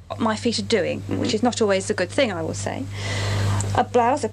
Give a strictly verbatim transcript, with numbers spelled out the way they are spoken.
what my feet are doing, mm-hmm. which is not always a good thing, I will say. A blouse, a